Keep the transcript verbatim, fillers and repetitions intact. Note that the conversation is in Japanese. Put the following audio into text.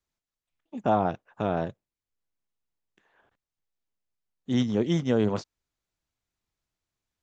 はい、はい。いい匂い、いい匂いもし、